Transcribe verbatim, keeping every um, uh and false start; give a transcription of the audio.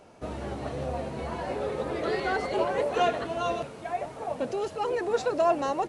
Pa tu sploh ne bo šlo dol, imamo